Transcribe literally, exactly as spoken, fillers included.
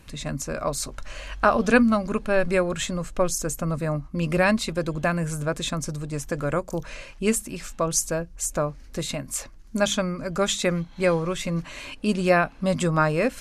tysięcy osób. A odrębną grupę Białorusinów w Polsce stanowią migranci. Według danych z dwa tysiące dwudziestego roku jest ich w Polsce sto tysięcy. Naszym gościem Białorusin Ilja Medjumajew,